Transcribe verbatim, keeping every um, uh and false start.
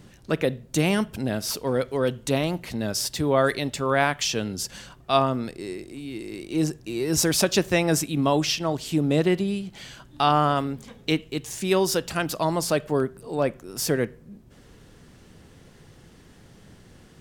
like a dampness or a, or a dankness to our interactions. Um, is is there such a thing as emotional humidity? Um, it it feels at times almost like we're like sort of